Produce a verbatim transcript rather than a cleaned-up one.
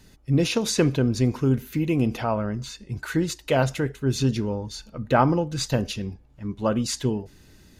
Initial symptoms include feeding intolerance, increased gastric residuals, abdominal distension, and bloody stool.